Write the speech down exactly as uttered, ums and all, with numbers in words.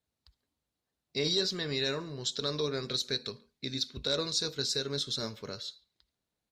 ellas me miraron mostrando gran respeto, y disputáronse ofrecerme sus ánforas.